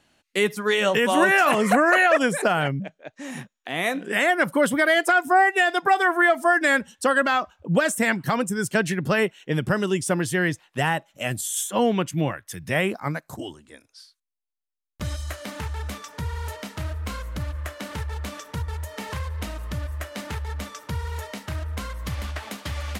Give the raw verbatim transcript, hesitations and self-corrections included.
It's real, It's folks. real. It's for real this time. And? And, of course, we got Anton Ferdinand, the brother of Rio Ferdinand, talking about West Ham coming to this country to play in the Premier League Summer Series. That and so much more today on the Cooligans.